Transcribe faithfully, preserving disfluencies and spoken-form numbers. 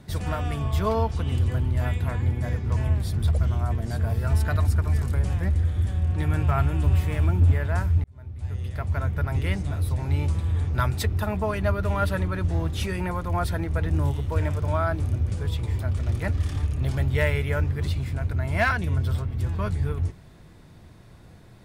Isok naming joke, kundi naman niya turning na reblongin di sumsak na nga may nagari. Ang skatang-skatang sampai natin, hindi man banon dong siya mang biara, hindi man bito pick up karakter ng gen, nasong ni namchik tangpo ina ba nga sani bari buchiyo ina ba nga sani bari nogo po ina ba nga ni man bito singsunak to ng gen, ni man dia area on bito singsunak to ng ya, ni man sosok video ko, bito